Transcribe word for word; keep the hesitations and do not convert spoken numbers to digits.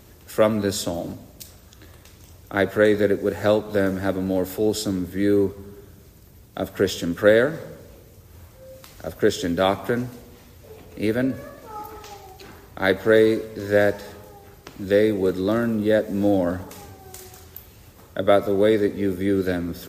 from this psalm. I pray that it would help them have a more fulsome view of Christian prayer, of Christian doctrine, even. I pray that they would learn yet more about the way that you view them